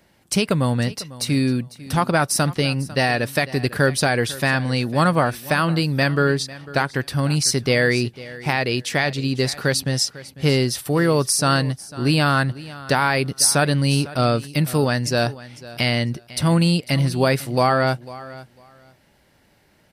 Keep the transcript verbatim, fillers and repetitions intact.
take a moment, take a moment to, to talk about something, talk about something that affected that the Curbsiders family. One of our founding members, Doctor Tony Sideri, had a tragedy this Christmas. His four-year-old son, Leon, died suddenly of influenza, and Tony and his wife, Laura,